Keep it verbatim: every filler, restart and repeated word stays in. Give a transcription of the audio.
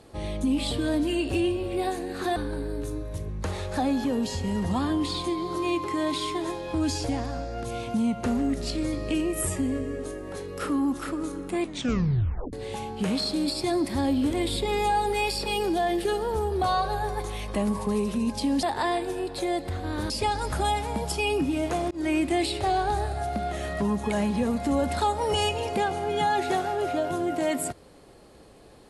你说你依然很，还有些往事你割舍不下，你不止一次苦苦的找，越是想他越是让你心乱如麻，但回忆就是爱着他，像困进夜里的沙，不管有多痛你都要柔柔的走。